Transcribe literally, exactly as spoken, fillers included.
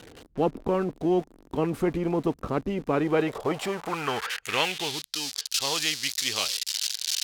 Popcorn, Coke, কনফেটির মতো খাঁটি পারিবারিক হইচইপূর্ণ রং কৌতুক সহজেই বিক্রি হয়।